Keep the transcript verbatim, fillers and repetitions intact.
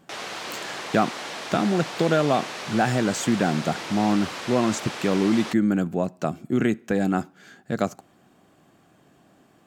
Ja tämä on mulle todella lähellä sydäntä. Mä oon luonnollisestikin ollut yli kymmenen vuotta yrittäjänä. Ekat